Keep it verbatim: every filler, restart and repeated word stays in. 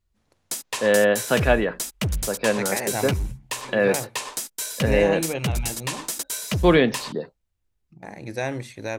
Ee, Sakarya. Sakarya Üniversitesi. Tamam. Evet. Ee, ne hangi bölümden mezundun? Spor yöneticiliği. Ha, güzelmiş, güzel